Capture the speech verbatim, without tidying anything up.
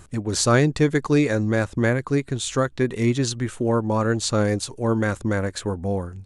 It was scientifically and mathematically constructed ages before modern science or mathematics were born.